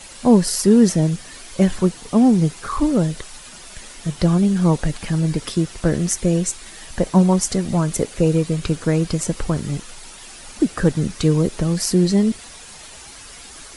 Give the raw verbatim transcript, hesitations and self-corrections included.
Oh, Susan, if we only could! A dawning hope had come into Keith Burton's face, but almost at once it faded into grey disappointment. We couldn't do it, though, Susan.